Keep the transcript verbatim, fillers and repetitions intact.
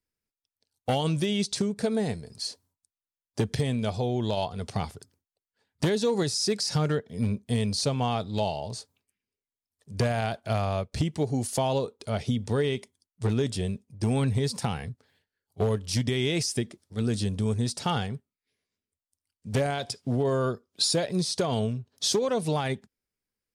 On these two commandments depend the whole law and the prophet. There's over six hundred and, and some odd laws that uh, people who followed uh, Hebraic religion during his time, or Judaistic religion during his time, that were set in stone, sort of like